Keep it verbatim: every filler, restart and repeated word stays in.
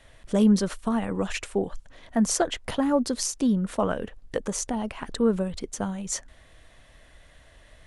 Flames of fire rushed forth, and such clouds of steam followed that the stag had to avert its eyes.